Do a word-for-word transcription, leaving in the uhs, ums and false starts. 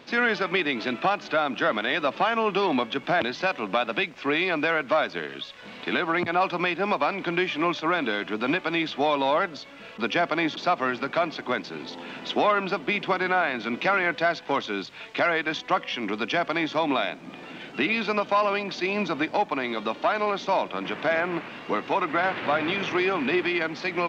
Series of meetings in Potsdam, Germany, the final doom of Japan is settled by the Big Three and their advisors. Delivering an ultimatum of unconditional surrender to the Nipponese warlords, the Japanese suffers the consequences. Swarms of B twenty-nines and carrier task forces carry destruction to the Japanese homeland. These and the following scenes of the opening of the final assault on Japan were photographed by newsreel, Navy, and signal